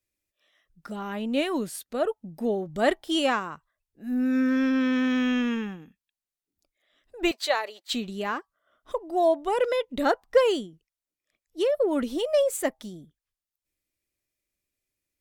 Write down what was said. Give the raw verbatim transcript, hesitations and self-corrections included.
गाय ने उस पर गोबर किया। बेचारी चिड़िया गोबर में ढप गई। ये उड़ ही नहीं सकी।